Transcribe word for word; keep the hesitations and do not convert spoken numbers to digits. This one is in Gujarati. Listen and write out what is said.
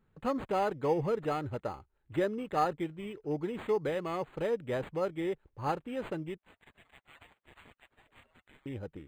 પ્રથમ સ્ટાર ગૌહર જાન હતા, જેમની કારકિર્દી ઓગણીસો બેમાં ફ્રેડ ગેસબર્ગે ભારતીય સંગીત હતી.